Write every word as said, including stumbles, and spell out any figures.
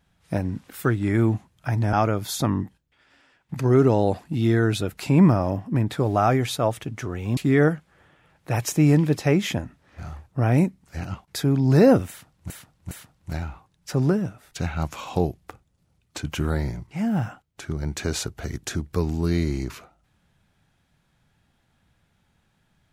And for you, I know out of some brutal years of chemo, I mean, to allow yourself to dream here, that's the invitation, yeah. right? Yeah. To live. Yeah. To live. To have hope, to dream. Yeah. To anticipate, to believe.